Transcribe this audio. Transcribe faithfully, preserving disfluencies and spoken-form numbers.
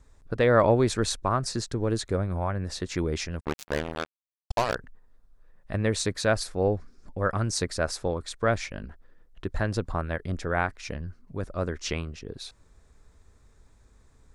but they are always responses to what is going on in the situation of which they are part, and their successful or unsuccessful expression depends upon their interaction with other changes.